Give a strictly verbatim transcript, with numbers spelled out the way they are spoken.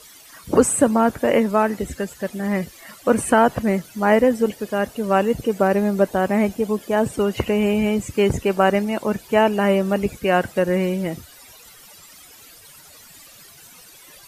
उस समात का अहवाल डिस्कस करना है और साथ में माहिरा जुल्फ़िकार के वालिद के बारे में बताना है कि वो क्या सोच रहे हैं इस केस के बारे में और क्या लाएअमल इख्तियार कर रहे हैं।